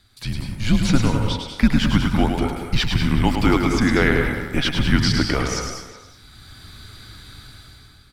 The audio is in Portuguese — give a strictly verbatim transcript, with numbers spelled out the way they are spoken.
Juntos a nós, cada escolha conta. E escolher o novo Toyota C H R é escolher destacar-se.